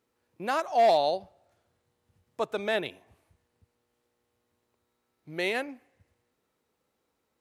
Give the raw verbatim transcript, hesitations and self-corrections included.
Not all, but the many. Man,